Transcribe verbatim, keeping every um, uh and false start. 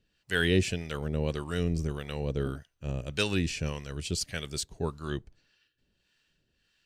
variation. There were no other runes. There were no other uh, abilities shown. There was just kind of this core group.